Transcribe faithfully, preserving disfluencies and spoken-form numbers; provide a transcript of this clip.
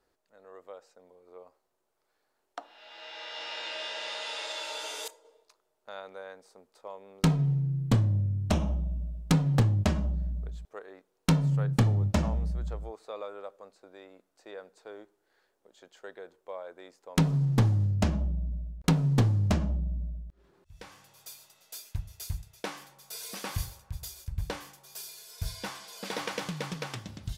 And a reverse cymbal as well. And then some toms, which are pretty straightforward toms, which I've also loaded up onto the T M two, which are triggered by these toms.